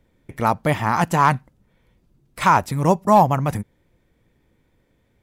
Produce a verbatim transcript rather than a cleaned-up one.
กลับไปหาอาจารย์ข้าจึงรบร่อมันมาถึง